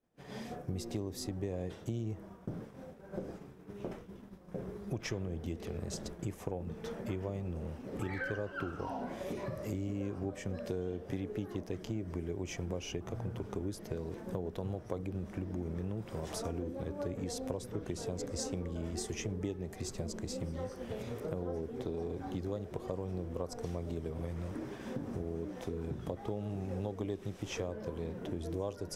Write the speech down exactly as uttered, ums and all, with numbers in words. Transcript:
вместила в себя и ученую деятельность, и фронт, и войну, и литературу. И, в общем-то, перипетии такие были очень большие, как он только выстоял. Вот, он мог погибнуть в любую минуту абсолютно. Это из простой крестьянской семьи, из очень бедной крестьянской семьи. Вот, едва не похоронены в братской могиле войны. Вот, потом много лет не печатали, то есть дважды